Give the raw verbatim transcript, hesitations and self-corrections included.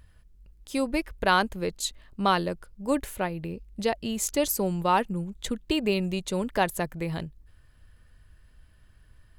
Quebec ਪ੍ਰਾਂਤ ਵਿੱਚ, ਮਾਲਕ ਗੁੱਡ ਫ੍ਰਾਈਡੇ ਜਾਂ ਈਸਟਰ ਸੋਮਵਾਰ ਨੂੰ ਛੁੱਟੀ ਦੇਣ ਦੀ ਚੋਣ ਕਰ ਸਕਦੇ ਹਨ।